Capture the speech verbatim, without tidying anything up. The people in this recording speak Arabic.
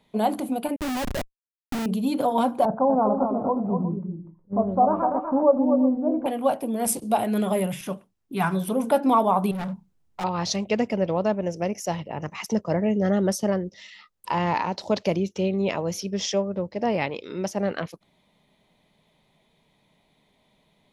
نقلت في مكان تاني هبدأ من جديد او هبدأ اكون علاقات من اول جديد. فبصراحة هو بالنسبة لي كان الوقت المناسب بقى ان انا اغير الشغل، يعني الظروف جت مع بعضيها. اه، عشان كده كان الوضع بالنسبة لك سهل. انا بحس ان قرار ان انا مثلا آه، ادخل كارير تاني او اسيب الشغل وكده، يعني مثلا انا